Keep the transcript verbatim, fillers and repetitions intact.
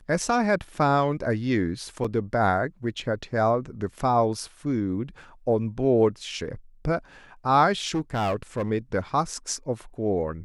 As I had found a use for the bag which had held the fowl's food on board ship, I shook out from it the husks of corn,